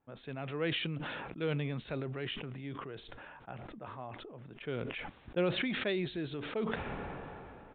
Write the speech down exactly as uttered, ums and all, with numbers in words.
That's in adoration, learning and celebration of the Eucharist at the heart of the Church. There are three phases of folk